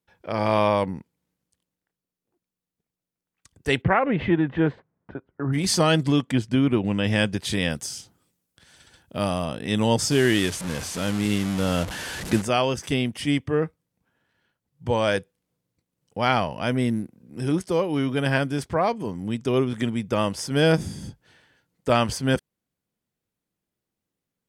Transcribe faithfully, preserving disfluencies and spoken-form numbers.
Um, they probably should have just re-signed Lucas Duda when they had the chance. Uh, in all seriousness, I mean, uh, Gonzalez came cheaper, but wow, I mean, who thought we were going to have this problem? We thought it was going to be Dom Smith. Dom Smith